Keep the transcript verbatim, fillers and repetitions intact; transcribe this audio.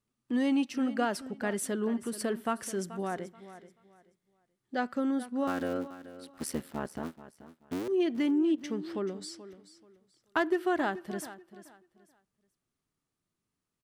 Nu e niciun gaz cu care să-l umplu, să-l fac să zboare. Dacă nu zboară, spuse fata, nu e de niciun folos. Adevărat, răspunse.